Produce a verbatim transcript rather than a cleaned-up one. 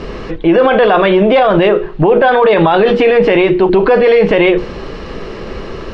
இது மட்டும் இல்லாமல் இந்தியா வந்து பூட்டானுடைய மகிழ்ச்சியிலும் சரி துக்கத்திலையும் சரி